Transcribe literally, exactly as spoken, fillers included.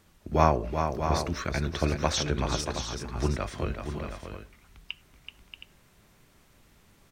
Wow, wow, wow, was du für eine tolle Bassstimme hast. Wundervoll, wundervoll.